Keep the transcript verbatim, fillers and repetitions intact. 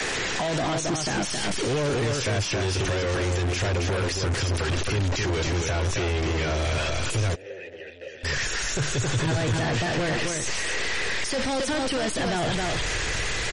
all the awesome stuff. Or if fashion is a priority, then try to work some comfort into it without being, uh, without... I like that. That works. So Paul, talk to us about, about